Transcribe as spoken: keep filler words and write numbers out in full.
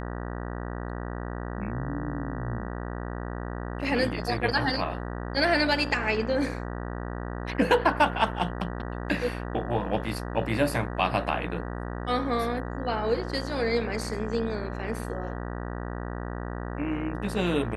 嗯，就还能这个难道还能难道还能把你打一顿？我我我比我比较想把他打一顿。嗯哼，是吧？我就觉得这种人也蛮神经的，烦死了。嗯，就是。